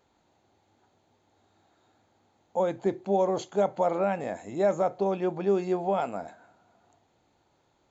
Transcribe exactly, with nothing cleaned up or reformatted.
Ой ты, порушка, пораня, я зато люблю Ивана.